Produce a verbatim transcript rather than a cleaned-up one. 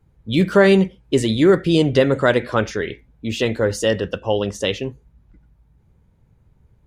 Ukraine is a European democratic country, Yushchenko said at the polling station.